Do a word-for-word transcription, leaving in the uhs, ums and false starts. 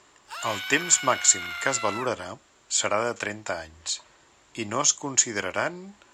El temps màxim que es valorarà serà de trenta anys, i no es consideraran